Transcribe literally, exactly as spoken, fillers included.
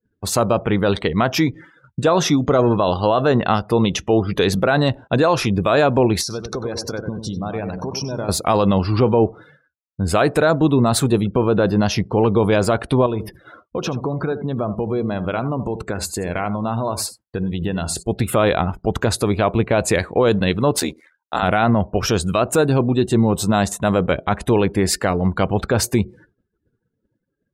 Saba pri Veľkej Mači, ďalší upravoval hlaveň a tlmič použitej zbrane a ďalší dvaja boli svedkovia stretnutí Mariana Kočnera s Alenou Žužovou. Zajtra budú na súde vypovedať naši kolegovia z Aktualit. O čom konkrétne vám povieme v rannom podcaste Ráno na hlas. Ten vyjde na Spotify a v podcastových aplikáciách o jednej v noci a ráno po šesť dvadsať ho budete môcť nájsť na webe aktuality bodka es ká lomka podcasty.